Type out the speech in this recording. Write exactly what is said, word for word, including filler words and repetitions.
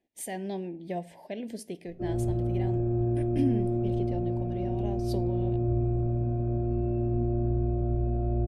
Sen om jag själv får sticka ut näsan lite grann, vilket jag nu kommer att göra, så